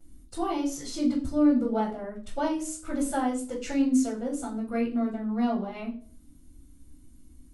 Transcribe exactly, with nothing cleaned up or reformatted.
Twice she deplored the weather, twice criticized the train service on the Great Northern Railway.